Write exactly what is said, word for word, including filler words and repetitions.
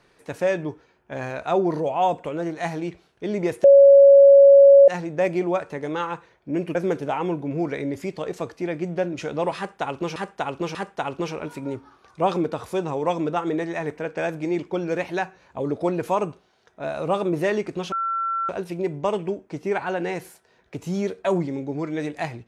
استفادوا او الرعاه بتوع النادي الاهلي اللي بيست الاهلي ده جه الوقت يا جماعه ان انتوا لازم تدعموا الجمهور، لان في طائفه كتيره جدا مش هيقدروا حتى على اتناشر حتى على اتناشر حتى على اتناشر ألف جنيه، رغم تخفيضها ورغم دعم النادي الاهلي ب تلاتة آلاف جنيه لكل رحله او لكل فرد، رغم ذلك اتناشر ألف جنيه برضو كتير على ناس كتير قوي من جمهور النادي الاهلي.